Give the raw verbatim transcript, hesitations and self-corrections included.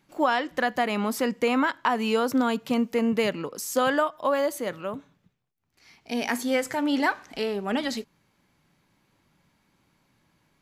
cual trataremos el tema a Dios no hay que entenderlo, solo obedecerlo. Eh, así es, Camila. Eh, bueno, yo soy